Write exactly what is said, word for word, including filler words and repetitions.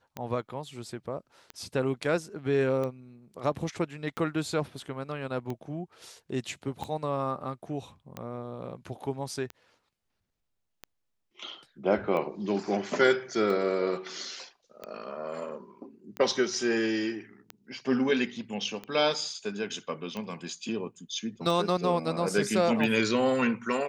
en vacances, je sais pas, si tu as l'occasion. Mais euh, rapproche-toi d'une école de surf parce que maintenant il y en a beaucoup et tu peux prendre un, un cours euh, pour commencer. D'accord. Donc en fait, euh, euh, parce que c'est, je peux louer l'équipement sur place, c'est-à-dire que j'ai pas besoin d'investir tout de suite en Non, non, fait non, non, euh, non, c'est avec une ça. En- combinaison, une planche.